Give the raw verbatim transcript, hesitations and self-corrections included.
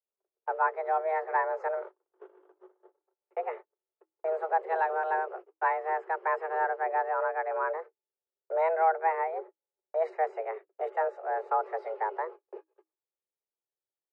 अब बाकी जो भी है इसका डायमेंशन, ठीक है, तीन सौ गज का लगभग लगभग प्राइस है इसका, पैंसठ हज़ार रुपये गज ऑनर का डिमांड है। मेन रोड पे है ये, ईस्ट फेसिंग है, ईस्टर्न साउथ फेसिंग पे आता है।